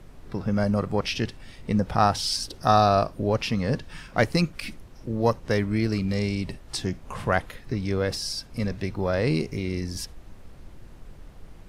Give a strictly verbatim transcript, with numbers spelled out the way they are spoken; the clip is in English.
people who may not have watched it in the past are watching it. I think what they really need to crack the U S in a big way is